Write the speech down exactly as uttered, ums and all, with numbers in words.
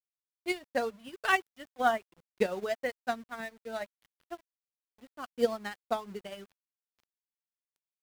too. So do you guys just like go with it sometimes? You're like, I'm just not feeling that song today.